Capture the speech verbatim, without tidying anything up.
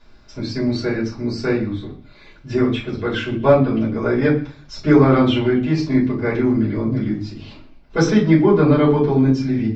По всему Советскому Союзу. Девочка с большим бантом на голове спела оранжевую песню и покорила миллионы людей. В последние годы она работала на телевидении.